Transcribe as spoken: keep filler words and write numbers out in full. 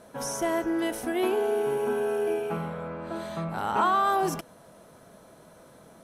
Set me free.